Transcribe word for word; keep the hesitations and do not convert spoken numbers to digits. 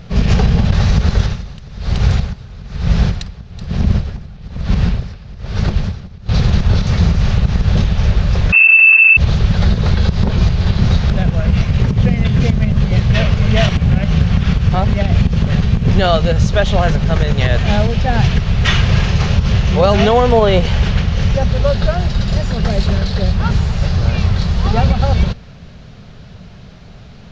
No, the special hasn't come in yet. Uh, what time? Well, okay. Normally... You got the look on? That's okay, sir.